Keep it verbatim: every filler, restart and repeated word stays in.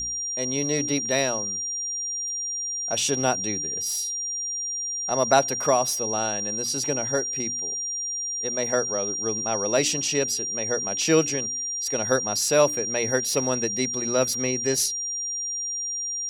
and you knew deep down, I should not do this. I'm about to cross the line, and this is going to hurt people. It may hurt my relationships. It may hurt my children. It's going to hurt myself. It may hurt someone that deeply loves me. This